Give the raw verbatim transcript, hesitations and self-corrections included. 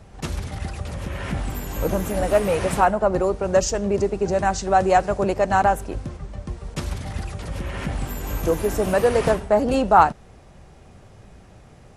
उधम सिंह नगर में किसानों का विरोध प्रदर्शन, बीजेपी की जन आशीर्वाद यात्रा को लेकर नाराजगी। टोक्यो से मेडल लेकर पहली बार